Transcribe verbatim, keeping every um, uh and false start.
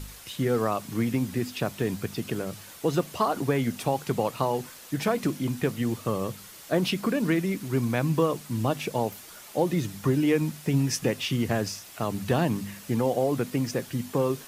tear up reading this chapter in particular was the part where you talked about how you tried to interview her and she couldn't really remember much of all these brilliant things that she has um, done, you know, all the things that people